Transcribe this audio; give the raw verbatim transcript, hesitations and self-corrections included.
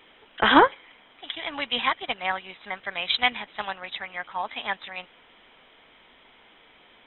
Uh-huh. Thank you, and we'd be happy to mail you some information and have someone return your call to answer any